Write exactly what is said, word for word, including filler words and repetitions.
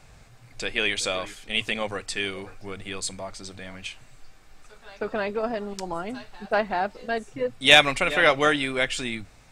to heal yourself. Anything over a two would heal some boxes of damage. So can I go ahead and roll mine? Since I have med kits? Yeah, but I'm trying to figure out where you actually